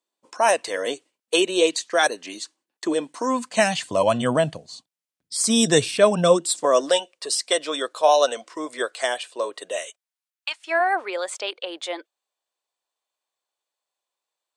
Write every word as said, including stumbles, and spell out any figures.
Proprietary eighty-eight strategies to improve cash flow on your rentals. See the show notes for a link to schedule your call and improve your cash flow today. If you're a real estate agent